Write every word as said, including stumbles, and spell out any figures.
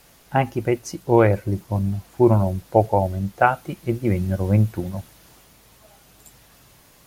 Anche i pezzi Oerlikon furono un poco aumentati e divennero ventuno.